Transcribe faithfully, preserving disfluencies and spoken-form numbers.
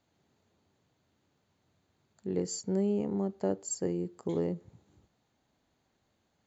лесные мотоциклы